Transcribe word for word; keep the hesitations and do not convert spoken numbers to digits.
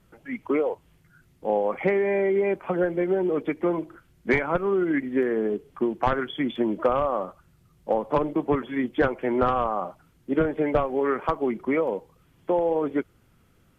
수 있고요. 어, 해외에 파견되면 어쨌든 뇌하를 이제 그 받을 수 있으니까 어, 돈도 벌 수 있지 않겠나 이런 생각을 하고 있고요. 또 이제